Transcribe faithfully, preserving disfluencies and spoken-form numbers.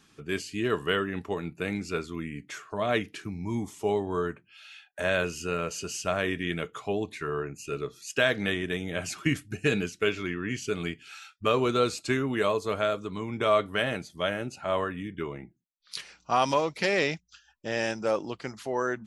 this year. Very important things as we try to move forward as a society and a culture instead of stagnating as we've been, especially recently. But with us too, we also have the Moondog Vance. Vance, how are you doing? I'm okay, and uh, looking forward